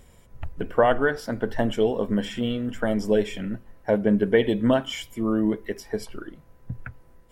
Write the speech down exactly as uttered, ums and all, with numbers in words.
The progress and potential of machine translation have been debated much through its history.